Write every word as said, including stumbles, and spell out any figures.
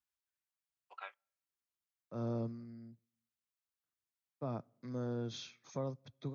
Ok. Ahm, pá, mas fora de Portugal.